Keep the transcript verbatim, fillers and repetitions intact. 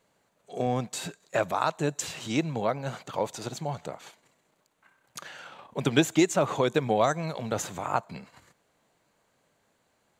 Und er wartet jeden Morgen darauf, dass er das machen darf. Und um das geht es auch heute Morgen, um das Warten.